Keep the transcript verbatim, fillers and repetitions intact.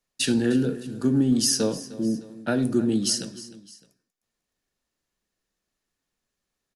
Rédactionnel Gomeïssa ou Al-Gomeïssa.